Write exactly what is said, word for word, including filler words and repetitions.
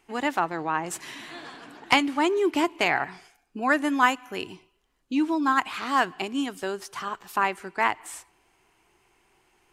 What if otherwise? And when you get there, more than likely, you will not have any of those top five regrets.